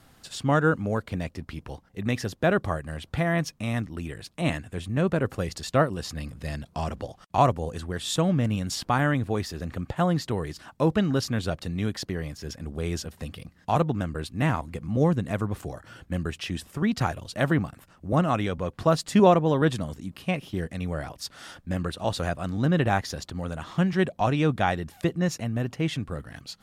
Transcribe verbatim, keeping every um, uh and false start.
Smarter, more connected people. It makes us better partners, parents, and leaders. And there's no better place to start listening than Audible. Audible is where so many inspiring voices and compelling stories open listeners up to new experiences and ways of thinking. Audible members now get more than ever before. Members choose three titles every month, one audiobook plus two Audible originals that you can't hear anywhere else. Members also have unlimited access to more than one hundred audio-guided fitness and meditation programs.